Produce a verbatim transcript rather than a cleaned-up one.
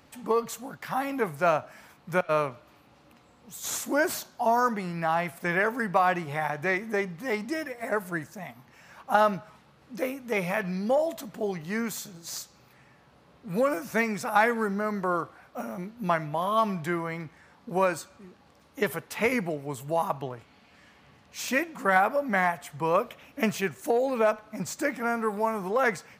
books were kind of the, the Swiss Army knife that everybody had. They, they, they did everything. Um, they, they had multiple uses. One of the things I remember um, my mom doing was if a table was wobbly, she'd grab a matchbook and she'd fold it up and stick it under one of the legs